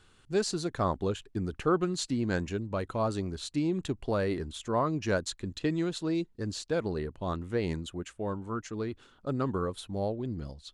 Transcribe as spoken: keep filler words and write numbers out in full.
This is accomplished in the turbine steam engine by causing the steam to play in strong jets continuously and steadily upon vanes which form virtually a number of small windmills.